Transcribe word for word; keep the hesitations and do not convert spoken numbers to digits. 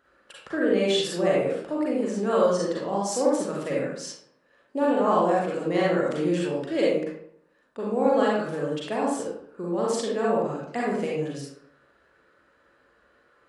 Pertinacious way of poking his nose into all sorts of affairs, not at all after the manner of the usual pig, but more like a village gossip who wants to know about everything that is